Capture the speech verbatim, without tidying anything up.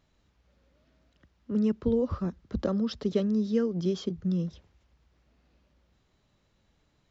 мне плохо потому что я не ел десять дней